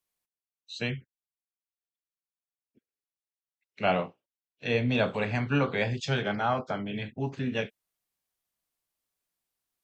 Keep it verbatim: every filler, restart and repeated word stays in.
Sí, claro. Eh, mira, por ejemplo, lo que habías dicho del ganado también es útil, ya